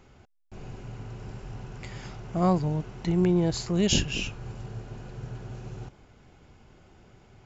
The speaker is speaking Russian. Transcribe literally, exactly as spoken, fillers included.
алло ты меня слышишь